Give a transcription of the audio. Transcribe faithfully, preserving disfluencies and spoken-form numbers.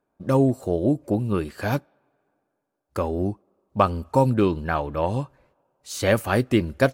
đau khổ của người khác, cậu bằng con đường nào đó sẽ phải tìm cách